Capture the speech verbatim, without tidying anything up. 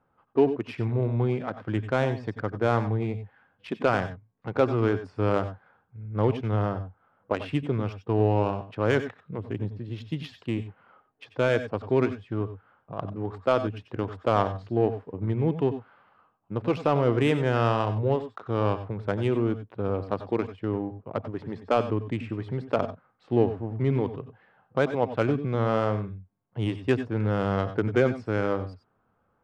то, почему мы отвлекаемся, когда мы читаем. Оказывается, научно посчитано, что человек, ну, среднестатистический, читает со скоростью от двухсот до четырёхсот слов в минуту, но в то же самое время мозг функционирует со скоростью от восьмисот до тысячи восьмисот слов в минуту. Поэтому абсолютно естественная тенденция